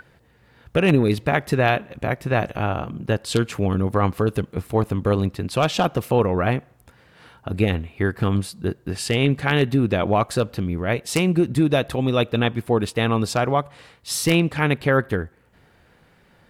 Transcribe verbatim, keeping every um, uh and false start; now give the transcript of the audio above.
But anyways, back to that, back to that, um, that search warrant over on fourth and Burlington. So I shot the photo, right? Again, here comes the, the same kind of dude that walks up to me, right? Same dude that told me like the night before to stand on the sidewalk. Same kind of character.